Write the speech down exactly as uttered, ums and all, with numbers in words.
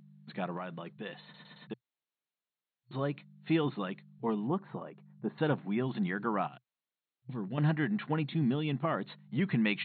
It's got to ride like this. Like, feels like, or looks like the set of wheels in your garage. Over one hundred twenty-two million parts, you can make